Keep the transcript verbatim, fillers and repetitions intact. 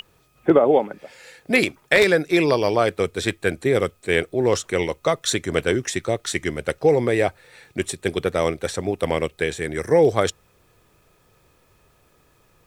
Hyvää huomenta. Niin, eilen illalla laitoitte sitten tiedotteen ulos kello kaksikymmentäyksi kaksikymmentäkolme ja nyt sitten kun tätä on tässä muutamaan otteeseen jo rouhaistu,